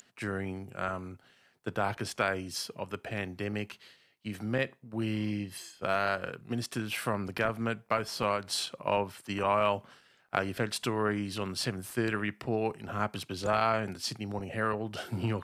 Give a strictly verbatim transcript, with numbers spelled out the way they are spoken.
during um, the darkest days of the pandemic. You've met with uh, ministers from the government, both sides of the aisle. Uh, you've had stories on the seven thirty report, in Harper's Bazaar, in the Sydney Morning Herald, New York